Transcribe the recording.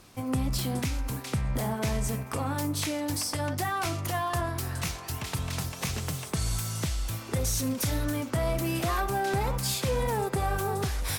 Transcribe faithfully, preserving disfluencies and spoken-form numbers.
Нечем, давай закончим все до утра. Listen to me, baby, I will let you go.